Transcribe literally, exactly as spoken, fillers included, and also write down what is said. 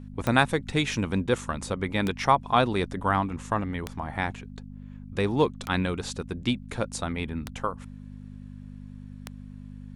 With an affectation of indifference, I began to chop idly at the ground in front of me with my hatchet. They looked, I noticed, at the deep cuts I made in the turf.